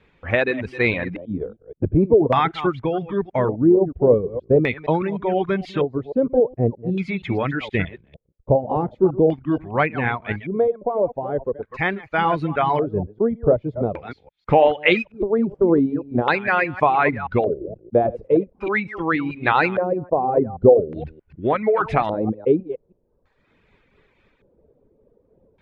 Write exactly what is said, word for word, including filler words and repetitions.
head in the sand either. The people with Oxford Gold Group are real pros. They make owning gold and silver simple and easy to understand. Call Oxford Gold Group right now and you may qualify for up to ten thousand dollars in free precious metals. Call eight three three, nine nine five, GOLD. That's eight three three, nine nine five, GOLD. One more time, eight